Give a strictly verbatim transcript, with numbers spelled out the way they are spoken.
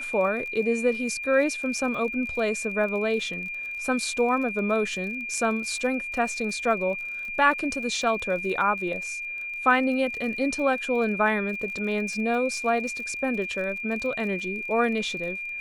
Therefore, it is that he scurries from some open place of revelation, some storm of emotion, some strength-testing struggle, back into the shelter of the obvious, finding it an intellectual environment that demands no slightest expenditure of mental energy or initiative,